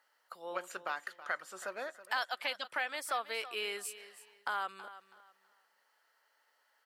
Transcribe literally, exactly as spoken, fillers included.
What's the back premises of it? Uh, okay, the premise of it is um,